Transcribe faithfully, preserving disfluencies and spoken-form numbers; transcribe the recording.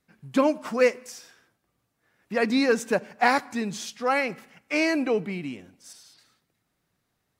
Don't quit. The idea is to act in strength and obedience.